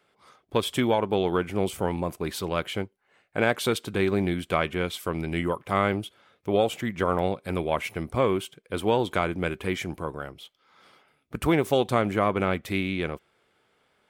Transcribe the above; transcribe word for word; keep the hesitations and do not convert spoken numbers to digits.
plus two Audible originals from a monthly selection, and access to daily news digests from the New York Times, the Wall Street Journal, and the Washington Post, as well as guided meditation programs. Between a full-time job in I T and a